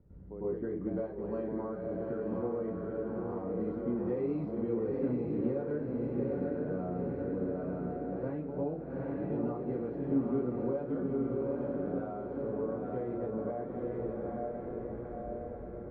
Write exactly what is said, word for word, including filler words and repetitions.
It's great to be back at Landmark with Kurt and Lloyd uh, these few days to be able to assemble together. Uh, we're uh, thankful they did not give us too good of weather, and, uh, so we're okay heading back.